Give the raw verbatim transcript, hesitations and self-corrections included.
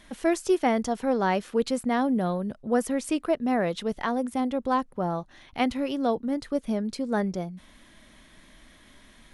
The first event of her life, which is now known, was her secret marriage with Alexander Blackwell and her elopement with him to London.